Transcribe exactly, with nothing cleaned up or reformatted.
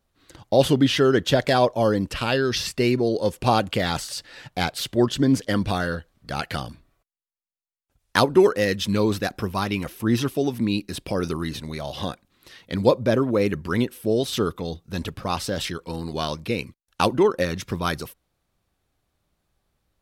Also, be sure to check out our entire stable of podcasts at sportsmans empire dot com. Outdoor Edge knows that providing a freezer full of meat is part of the reason we all hunt. And what better way to bring it full circle than to process your own wild game? Outdoor Edge provides a